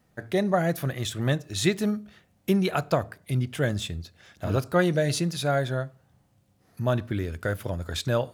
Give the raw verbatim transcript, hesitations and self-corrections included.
herkenbaarheid van een instrument zit hem in die attack, in die transient. Nou, ja. dat kan je bij een synthesizer manipuleren. Kan je veranderen. Kan je snel